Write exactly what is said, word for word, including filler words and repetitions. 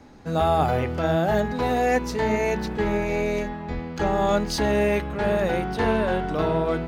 life, and let it be consecrated, Lord,